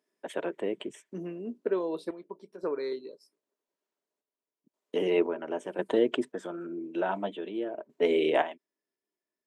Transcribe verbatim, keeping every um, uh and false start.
Las R T X. Ujú, pero sé muy poquito sobre ellas. Eh, bueno, las R T X pues son la mayoría de A M D.